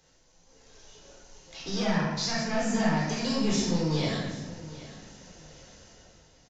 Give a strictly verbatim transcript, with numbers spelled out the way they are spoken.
Я, Шахразад, ты любишь меня?